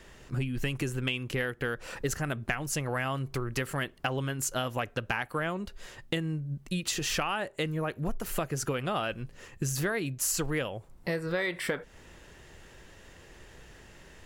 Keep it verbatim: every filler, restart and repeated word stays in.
who you think is the main character, is kind of bouncing around through different elements of like the background in each shot, and you're like, what the fuck is going on? It's very surreal. It's very trip.